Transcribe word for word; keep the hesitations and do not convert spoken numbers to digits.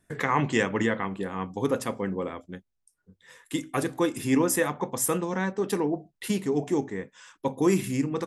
काम किया, बढ़िया काम किया। हाँ, बहुत अच्छा पॉइंट बोला आपने कि अच्छा कोई हीरो से आपको पसंद हो रहा है तो चलो वो ठीक है, ओके ओके है। पर कोई हीरो मतलब